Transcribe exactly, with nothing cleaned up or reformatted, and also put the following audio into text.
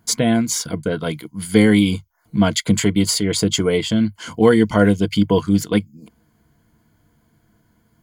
stance that like very much contributes to your situation, or you're part of the people who's like,